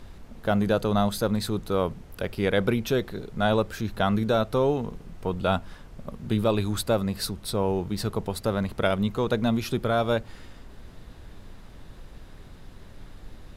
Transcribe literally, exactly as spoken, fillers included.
kandidátov na ústavný súd taký rebríček najlepších kandidátov podľa bývalých ústavných sudcov, vysoko postavených právnikov, tak nám vyšli práve